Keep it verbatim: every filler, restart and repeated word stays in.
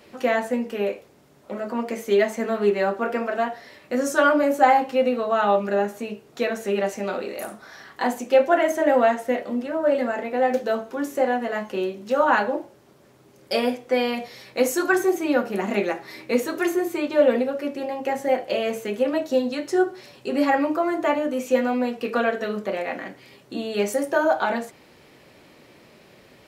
que hacen que uno como que siga haciendo videos, porque en verdad esos son los mensajes que digo, wow, en verdad sí quiero seguir haciendo videos. Así que por eso les voy a hacer un giveaway, les voy a regalar dos pulseras de las que yo hago. Este, es súper sencillo, aquí la regla, es súper sencillo, lo único que tienen que hacer es seguirme aquí en YouTube y dejarme un comentario diciéndome qué color te gustaría ganar. Y eso es todo, ahora sí.